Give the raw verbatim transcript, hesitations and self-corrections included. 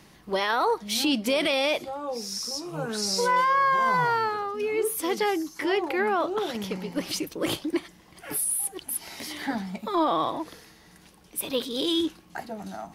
Well, she did it. So good. So wow, you're such a good girl. Good. Oh, I can't believe she's looking at us. Oh, is it a he? I don't know.